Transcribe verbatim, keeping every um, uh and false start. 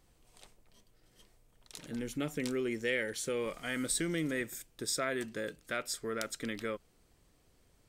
And there's nothing really there, so I'm assuming they've decided that that's where that's going to go.